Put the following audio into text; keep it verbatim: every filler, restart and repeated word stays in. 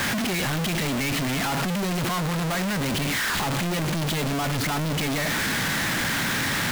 कि हम की कहीं देख लें, आप पी टी आई के फॉर्म फोटो बाइज ना देखें, आप पी एल पी के, जमात इस्लामी के या